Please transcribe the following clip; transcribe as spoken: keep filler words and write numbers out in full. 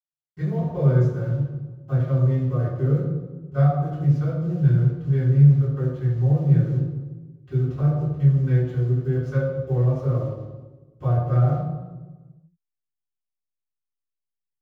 In what follows, then, I shall mean by good that which we certainly know to be a means of approaching more nearly to the type of human nature which we have set before ourselves. By bad,